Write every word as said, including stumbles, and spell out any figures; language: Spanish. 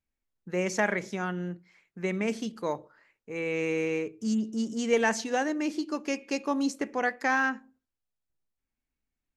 de esa región de México. Eh, y, y, y de la Ciudad de México, ¿qué, qué comiste por acá?